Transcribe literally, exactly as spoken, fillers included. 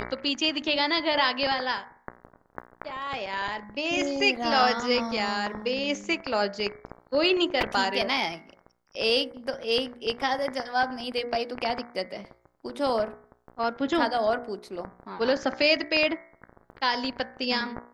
तो पीछे दिखेगा ना घर आगे वाला। क्या यार, बेसिक लॉजिक यार, बेसिक लॉजिक कोई नहीं कर पा रहे ना। एक दो एक एक आधा जवाब नहीं दे पाई तो क्या दिक्कत है, पूछो और और पूछो, आधा और पूछ लो। हाँ। बोलो सफेद पेड़ काली पत्तियां